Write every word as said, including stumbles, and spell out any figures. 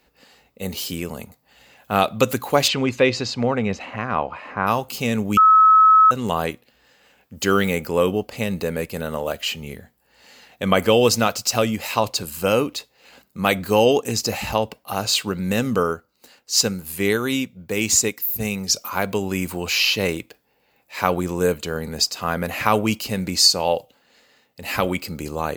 and healing. Uh, but the question we face this morning is how? How can we in light during a global pandemic and an election year? And my goal is not to tell you how to vote. My goal is to help us remember some very basic things I believe will shape how we live during this time and how we can be salt and how we can be light.